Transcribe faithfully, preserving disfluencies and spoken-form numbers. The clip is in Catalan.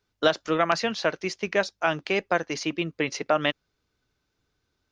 Les programacions artístiques en què participin principalment